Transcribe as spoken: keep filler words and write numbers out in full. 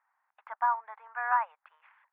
It's abounded in varieties.